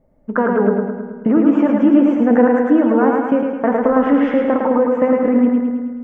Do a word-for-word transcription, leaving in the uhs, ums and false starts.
году люди сердились на городские власти, расположившие торговые центры